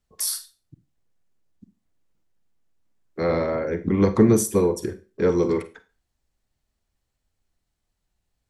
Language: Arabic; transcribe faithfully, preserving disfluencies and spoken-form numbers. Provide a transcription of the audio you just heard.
آه كنا كنا نستلخبط فيها. يلا دورك.